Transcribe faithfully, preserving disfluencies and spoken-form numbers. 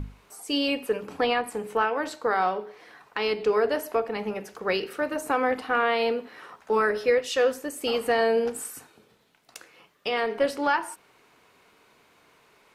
seeds and plants and flowers grow. I adore this book, and I think it's great for the summertime. Or here it shows the seasons, and there's less